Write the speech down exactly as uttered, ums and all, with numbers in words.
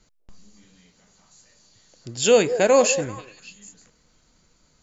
джой хорошими